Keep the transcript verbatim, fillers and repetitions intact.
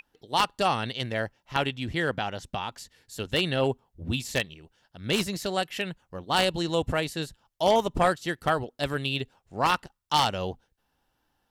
Locked On in their How Did You Hear About Us box, so they know we sent you. Amazing selection, reliably low prices, all the parts your car will ever need. rock auto